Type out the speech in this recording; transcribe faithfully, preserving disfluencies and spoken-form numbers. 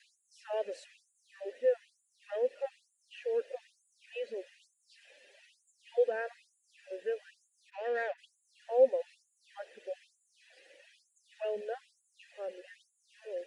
saw the sweet hill develop short of hazel. The old animal in the village, far out, almost remarkable, well known upon the road.